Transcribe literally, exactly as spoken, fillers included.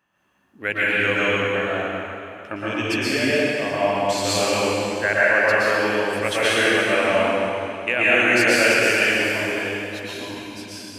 Radio permitted to be, um, so that part's a little frustrating. Yeah, I'm really excited.